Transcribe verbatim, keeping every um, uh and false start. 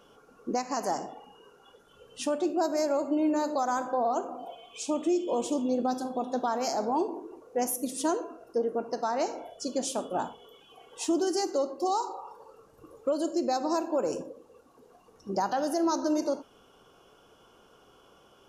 দেখা যায়। সঠিকভাবে রোগ নির্ণয় করার পর সঠিক ওষুধ নির্বাচন করতে পারে এবং প্রেসক্রিপশন তৈরি করতে পারে চিকিৎসকরা। শুধু যে তথ্য প্রযুক্তি ব্যবহার করে ডাটাবেজের মাধ্যমে তথ্য